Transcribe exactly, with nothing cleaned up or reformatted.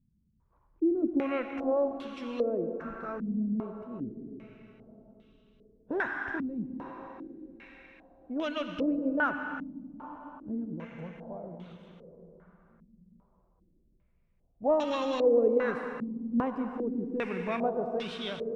On the twelfth of July two thousand eighteen. Not too late. You are not doing enough. I am not going far enough. Whoa, whoa, whoa, whoa, yes. nineteen forty-seven, Bamata Seychelles.